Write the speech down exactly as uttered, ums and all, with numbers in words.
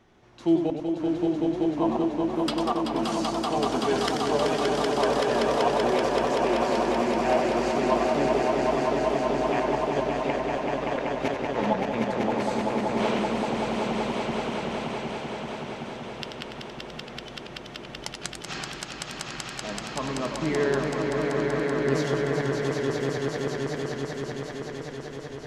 Coming up here,